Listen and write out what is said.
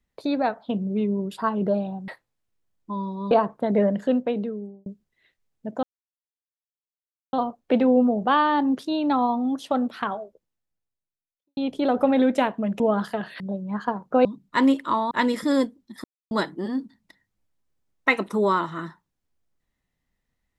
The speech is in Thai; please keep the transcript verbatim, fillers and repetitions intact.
ที่แบบเห็นวิวชายแดนอ๋ออยากจะเดินขึ้นไปดูแล้วก็ไปดูหมู่บ้านพี่น้องชนเผ่าที่ที่เราก็ไม่รู้จักเหมือนตัวค่ะอะไรเงี้ยค่ะก็อันนี้อ๋ออันนี้คือเหมือนไปกับทัวร์เหรอคะ